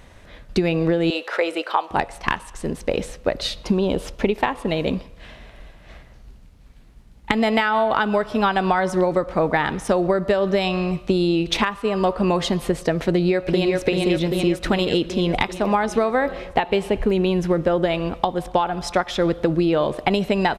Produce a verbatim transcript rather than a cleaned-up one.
doing really crazy complex tasks in space, which to me is pretty fascinating. And then now I'm working on a Mars rover program. So we're building the chassis and locomotion system for the European, the European Space European, Agency's European, twenty eighteen ExoMars rover. That basically means we're building all this bottom structure with the wheels, anything that's